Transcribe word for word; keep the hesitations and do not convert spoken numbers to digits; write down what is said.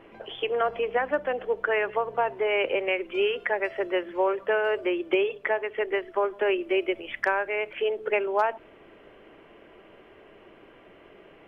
Hipnotizează pentru că e vorba de energii care se dezvoltă, de idei care se dezvoltă, idei de mișcare, fiind preluate